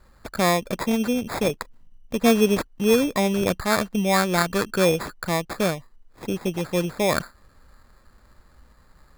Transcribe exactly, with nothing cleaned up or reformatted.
called a transient six, because it is really only a part of the more elaborate grace called prayer. See Figure forty-four.